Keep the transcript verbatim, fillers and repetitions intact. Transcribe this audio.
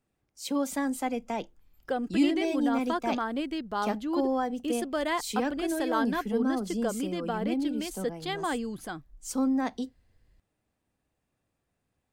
称賛されたい、कंपनी दे मुनाफा कमाने दे बावजूद इस ब'रै अपने सालाना बोनस च कमी दे बारे च में सच्चैं मायूस आं।